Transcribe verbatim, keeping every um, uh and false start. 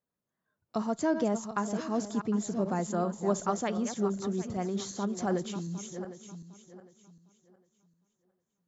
A hotel guest asked a housekeeping supervisor who was outside his room to replenish some toiletries.